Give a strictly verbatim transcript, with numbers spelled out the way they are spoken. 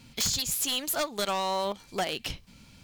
she seems a little, like,